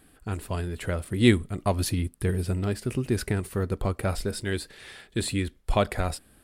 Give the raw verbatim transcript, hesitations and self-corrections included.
and find the trail for you. And obviously there is a nice little discount for the podcast listeners. Just use podcast